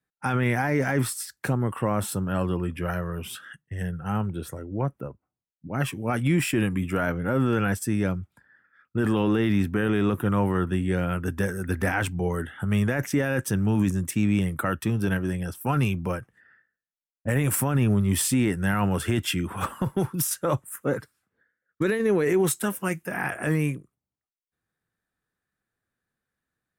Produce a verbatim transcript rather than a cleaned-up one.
I mean, I I've come across some elderly drivers, and I'm just like, what the? Why should why you shouldn't be driving? Other than I see um little old ladies barely looking over the uh the the dashboard. I mean, that's yeah, that's in movies and T V and cartoons and everything. That's funny, but it ain't funny when you see it and they almost hit you. so, but but anyway, it was stuff like that. I mean.